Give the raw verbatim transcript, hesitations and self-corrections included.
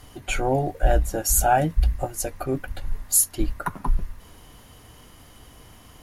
It rolls at the side of the cooked steak.